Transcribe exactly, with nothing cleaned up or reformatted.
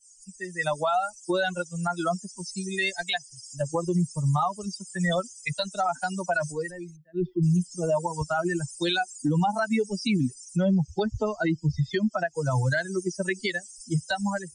de la U A D A puedan retornar lo antes posible a clases. De acuerdo a lo informado por el sostenedor, están trabajando para poder habilitar el suministro de agua potable en la escuela lo más rápido posible. Nos hemos puesto a disposición para colaborar en lo que se requiera y estamos al